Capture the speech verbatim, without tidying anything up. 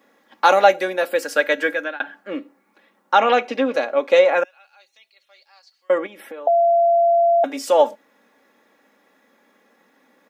I don't like doing that face. It's like I drink and then I, mm. I don't like to do that, okay? And then I think if I ask for a refill, I'd be solved.